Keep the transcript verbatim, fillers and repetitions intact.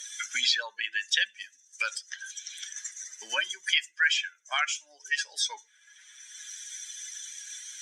we shall be the champion. But when you give pressure, Arsenal is also